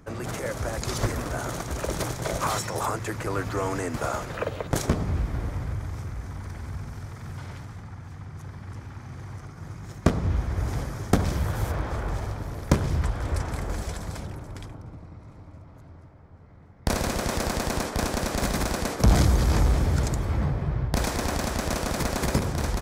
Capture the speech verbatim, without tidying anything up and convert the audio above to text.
Friendly care package inbound. Hostile hunter-killer drone inbound.